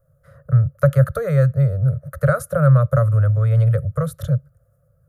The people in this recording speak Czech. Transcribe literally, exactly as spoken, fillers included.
Tak jak to je? je? Která strana má pravdu, nebo je někde uprostřed?